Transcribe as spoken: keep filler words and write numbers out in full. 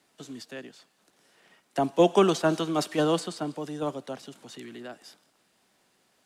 los misterios. Tampoco los santos más piadosos han podido agotar sus posibilidades.